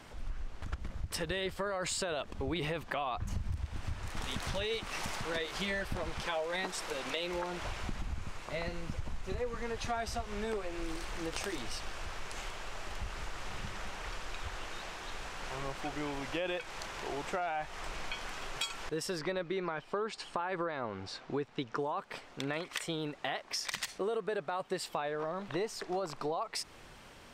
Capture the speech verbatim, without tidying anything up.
Today for our setup, we have got the plate right here from Cow Ranch, the main one. And today we're gonna try something new in, in the trees. I don't know if we'll be able to get it, but we'll try. This is gonna be my first five rounds with the Glock nineteen X. A little bit about this firearm. This was Glock's